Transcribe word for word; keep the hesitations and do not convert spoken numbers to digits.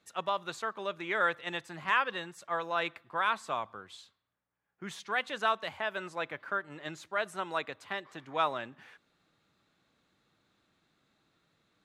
above the circle of the earth, and its inhabitants are like grasshoppers, who stretches out the heavens like a curtain and spreads them like a tent to dwell in,